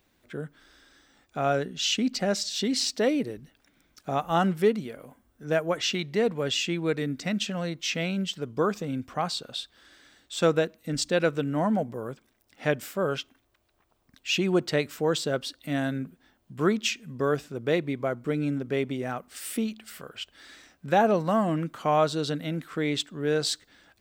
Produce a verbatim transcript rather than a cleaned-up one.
Uh, she test she stated uh, on video that what she did was she would intentionally change the birthing process so that instead of the normal birth, head first, she would take forceps and breech birth the baby by bringing the baby out feet first. That alone causes an increased risk